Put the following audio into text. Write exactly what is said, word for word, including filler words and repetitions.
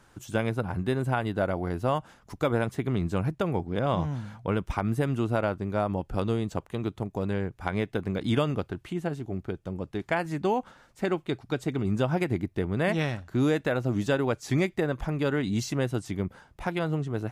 주장해서는 안 되는 사안이다라고 해서 국가 배상 책임을 인정을 했던 거고요. 음. 원래 밤샘 조사라든가 뭐 변호인 접견 교통권을 방해했다든가 이런 것들 피의사실 공표했던 것들까지도 새롭게 국가 책임을 인정하게 되기 때문에 예. 그에 따라서 위자료가 증액되는 판결을 이 심에서 지금 파기환송심에서